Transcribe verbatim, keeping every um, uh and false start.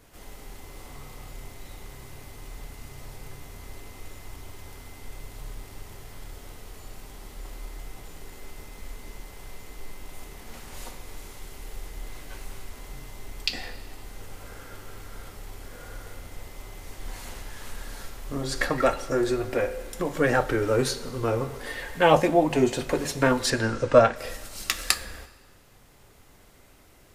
We'll just come back to those in a bit. Not very happy with those at the moment. Now I think what we'll do is just put this mount in at the back.